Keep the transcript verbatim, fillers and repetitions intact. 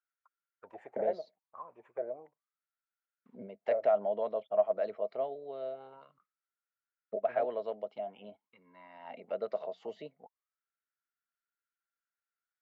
فدي فكرة حلوة، بس. آه، دي فكرة جميلة. متّكِت على الموضوع ده بصراحة بقى لي فترة و اهم. وباحاول أضبّط يعني إيه، إن يبقى ده تخصُّصي